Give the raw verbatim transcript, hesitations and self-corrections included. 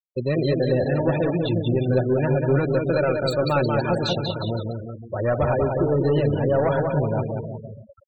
nidaamyada leedahay waxay u jeediyeen madaxweynaha dowladda federaalka Soomaaliya Xasan Sheekh Maxamuud waxyaabaha ay ku eedeeyeen ayaa waxa ka mid ah